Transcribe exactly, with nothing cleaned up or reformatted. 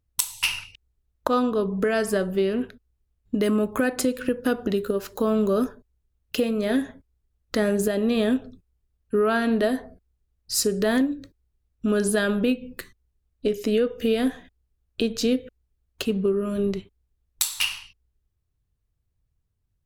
Congo-Brazzaville, Democratic Republic of Congo, Kenya, Tanzania, Rwanda, Sudan, Mozambique, Ethiopia, Egypt ki Burundi.